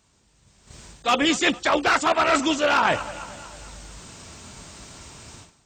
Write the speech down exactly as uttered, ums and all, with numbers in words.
कभी सिर्फ चौदह सौ बरस गुजरा है।